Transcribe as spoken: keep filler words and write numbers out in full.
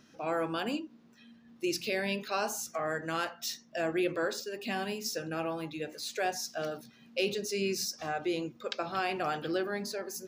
borrow money. These carrying costs are not uh, reimbursed to the county, so not only do you have the stress of agencies uh, being put behind on delivering services